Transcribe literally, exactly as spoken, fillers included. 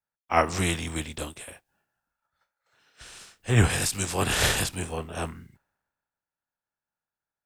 I really, really don't care. Anyway, let's move on. Let's move on. Um,